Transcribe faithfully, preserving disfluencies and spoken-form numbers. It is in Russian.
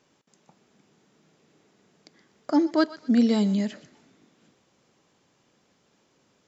компот миллионер